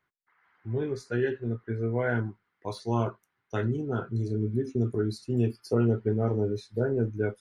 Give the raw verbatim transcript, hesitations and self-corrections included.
Мы настоятельно призываем посла Танина незамедлительно провести неофициальное пленарное заседание для обсуждения